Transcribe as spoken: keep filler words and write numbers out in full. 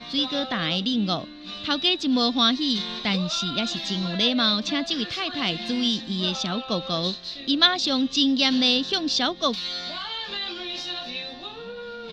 水果大的礼物。头家真无欢喜，但是也是真有礼貌，请这位太太注意伊的小狗狗，伊马上真严厉向小狗。